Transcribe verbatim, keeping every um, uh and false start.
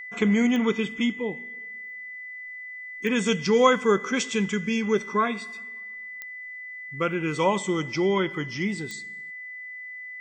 communion with his people. It is a joy for a Christian to be with Christ, but it is also a joy for Jesus